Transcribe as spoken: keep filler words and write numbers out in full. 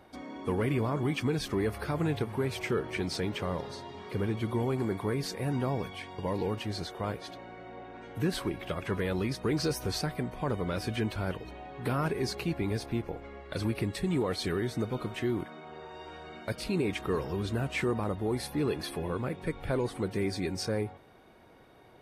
The Radio Outreach Ministry of Covenant of Grace Church in Saint Charles, committed to growing in the grace and knowledge of our Lord Jesus Christ. This week, Doctor Van Leest brings us the second part of a message entitled, God is Keeping His People, as we continue our series in the book of Jude. A teenage girl who is not sure about a boy's feelings for her might pick petals from a daisy and say,